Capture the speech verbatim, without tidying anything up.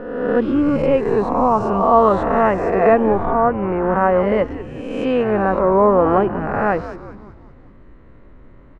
But you take this off and all is Christ, again will pardon me when I omit, seeing in that aurora light and Christ.